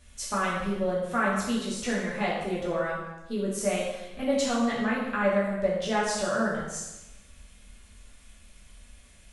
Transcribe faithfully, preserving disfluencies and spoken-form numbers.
"It's fine people and fine speeches turn your head, Theodora," he would say, in a tone that might either have been jest or earnest.